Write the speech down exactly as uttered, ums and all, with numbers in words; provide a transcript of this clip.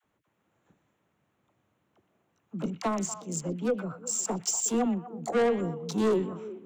британских забегах совсем голых геев.